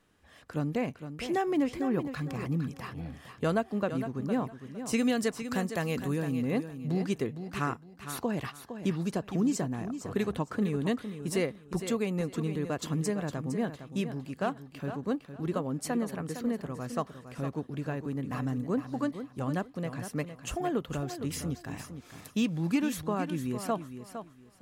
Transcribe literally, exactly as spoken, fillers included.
그런데, 그런데 피난민을 태우려고 간 게 아닙니다. 연합군과 미국은요, 지금 현재 북한 땅에 놓여있는 무기들 다 수거해라. 이 무기 다 돈이잖아요. 그리고 더 큰 이유는 이제 북쪽에 있는 군인들과 전쟁을 하다 보면 이 무기가 결국은 우리가 원치 않는 사람들 손에 들어가서 결국 우리가 알고 있는 남한군 혹은 연합군의 가슴에 총알로 돌아올 수도 있으니까요. 이 무기를 수거하기 위해서